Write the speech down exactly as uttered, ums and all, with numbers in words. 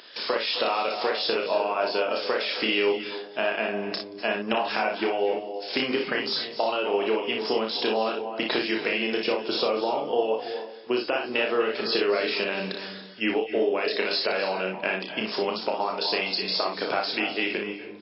fresh start, a fresh set of eyes, a, a fresh feel, and and not have your fingerprints on it or your influence still on it because you've been in the job for so long? Or was that never a consideration and you were always going to stay on and, and influence behind the scenes in some capacity, even